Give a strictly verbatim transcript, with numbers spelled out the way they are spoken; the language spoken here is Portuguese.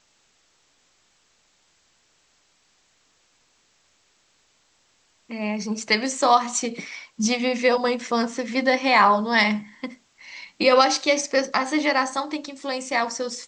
É, a gente teve sorte de viver uma infância vida real, não é? E eu acho que as pe- essa geração tem que influenciar os seus